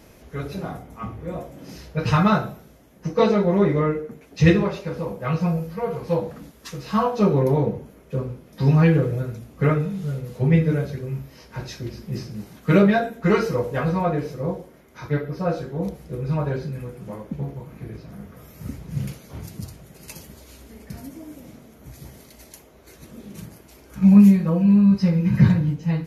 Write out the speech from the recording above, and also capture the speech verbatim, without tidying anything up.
그렇지는 않고요. 다만 국가적으로 이걸 제도화시켜서 양성분 풀어줘서 좀 산업적으로 좀 부응하려는 그런 고민들은 지금 갖추고 있, 있습니다. 그러면 그럴수록 양성화될수록 가격도 싸지고 음성화될 수 있는 것도 많고 뭐 그렇게 되지 않을까. 강모님 너무 재밌는 강의 잘